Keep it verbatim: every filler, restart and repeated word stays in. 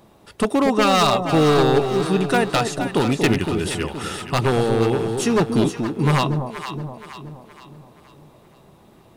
ところが、こう、振り返った足元を見てみるとですよ、あの、中国、まあ、